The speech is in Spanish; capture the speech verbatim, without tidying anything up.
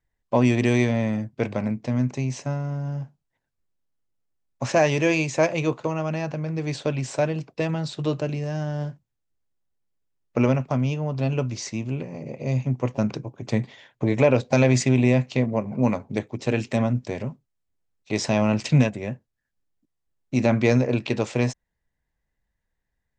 O yo creo que permanentemente quizá... O sea, yo creo que quizá hay que buscar una manera también de visualizar el tema en su totalidad. Por lo menos para mí, como tenerlo visible es importante, pues, ¿cachai? Porque claro, está la visibilidad que, bueno, uno, de escuchar el tema entero, que esa es una alternativa, y también el que te ofrece